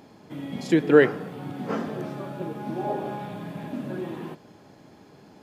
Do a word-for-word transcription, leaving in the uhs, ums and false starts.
Let's do three.